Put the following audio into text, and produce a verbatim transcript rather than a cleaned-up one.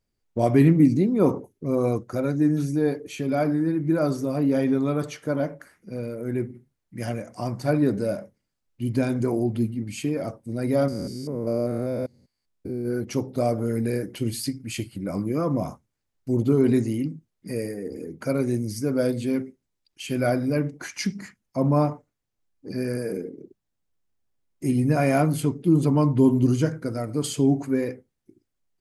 Va benim bildiğim yok. Ee, Karadeniz'de şelaleleri biraz daha yaylalara çıkarak e, öyle yani Antalya'da Düden'de olduğu gibi bir şey aklına gelmez. Ee, çok daha böyle turistik bir şekilde alıyor ama burada öyle değil. Ee, Karadeniz'de bence şelaleler küçük ama e, elini ayağını soktuğun zaman donduracak kadar da soğuk ve